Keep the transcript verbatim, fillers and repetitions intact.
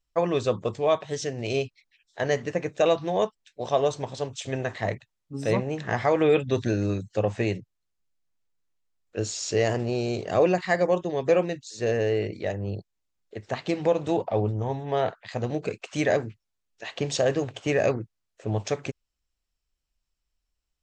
حاولوا يظبطوها بحيث ان ايه، انا اديتك الثلاث نقط وخلاص ما خصمتش منك حاجة. فاهمني؟ بالظبط. هيحاولوا يرضوا الطرفين. بس يعني اقول لك حاجة برضو، ما بيراميدز آه، يعني التحكيم برضو، او ان هم خدموك كتير قوي. التحكيم ساعدهم كتير قوي في ماتشات كتير.